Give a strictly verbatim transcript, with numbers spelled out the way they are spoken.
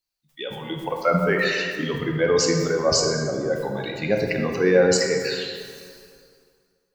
Digamos, lo importante y lo primero siempre va a ser en la vida comer. Y fíjate que el otro día es que